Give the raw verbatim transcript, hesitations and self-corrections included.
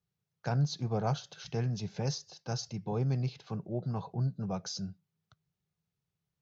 Ganz überrascht stellen sie fest, dass die Bäume nicht von oben nach unten wachsen.